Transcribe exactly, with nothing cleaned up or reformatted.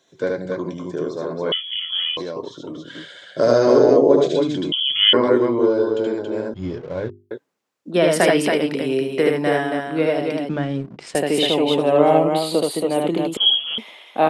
technical details and what else to do. Uh, what did you do? Remember we were doing an M B A, right? Yes, I did M B A. Then uh, where I did my dissertation was around sustainability. Uh,